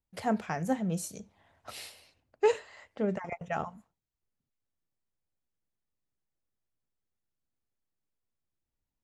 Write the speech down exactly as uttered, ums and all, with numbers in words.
看盘子还没洗，就是大概这样。